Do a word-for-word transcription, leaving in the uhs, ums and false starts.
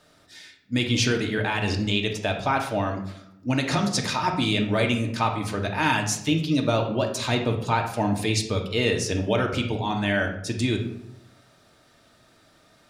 making sure that your ad is native to that platform. When it comes to copy and writing copy for the ads, thinking about what type of platform Facebook is and what are people on there to do.